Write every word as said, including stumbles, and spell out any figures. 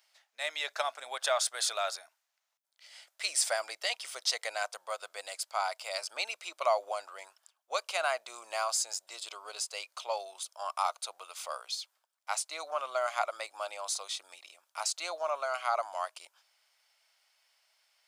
Name me your company, what y'all specialize in. Peace, family. Thank you for checking out the Brother Ben X podcast. Many people are wondering, what can I do now since digital real estate closed on October the first? I still want to learn how to make money on social media. I still want to learn how to market.